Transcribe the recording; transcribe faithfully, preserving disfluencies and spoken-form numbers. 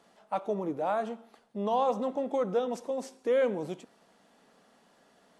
a comunidade, nós não concordamos com os termos utilizados